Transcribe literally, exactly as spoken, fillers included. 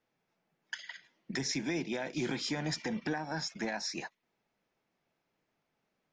De Siberia y regiones templadas de Asia.